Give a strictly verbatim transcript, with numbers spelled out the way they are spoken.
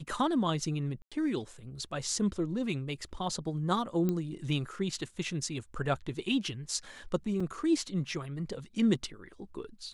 Economizing in material things by simpler living makes possible not only the increased efficiency of productive agents, but the increased enjoyment of immaterial goods.